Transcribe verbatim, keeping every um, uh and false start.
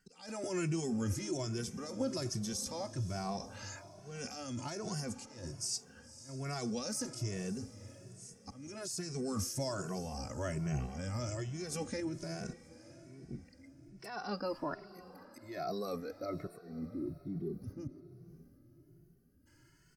I don't want to do a review on this, but I would like to just talk about when um, I don't have kids. And when I was a kid, I'm going to say the word fart a lot right now. Are you guys okay with that? I'll go for it. Yeah, I love it. I would prefer you do. You did.